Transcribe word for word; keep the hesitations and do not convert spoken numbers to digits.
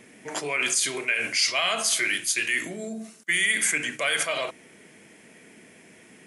Koalition N schwarz für die C D U, B für die Beifahrer